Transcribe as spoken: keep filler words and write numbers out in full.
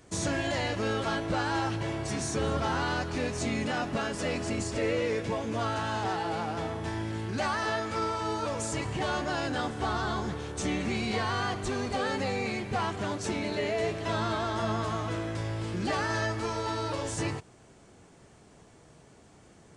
Se lèvera pas, tu sauras que tu n'as pas existé pour moi. L'amour c'est comme un enfant, tu lui as tout donné par quand il est grand. L'amour c'est